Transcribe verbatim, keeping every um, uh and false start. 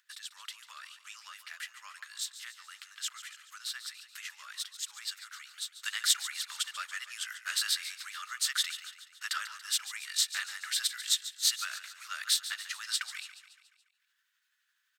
This is brought to you by Real Life Captioned Eroticas. Check the link in the description for the sexy, visualized stories of your dreams. The next story is posted by Reddit user S S A three sixty. The title of this story is Anna and Her Sisters. Sit back, relax, and enjoy the story.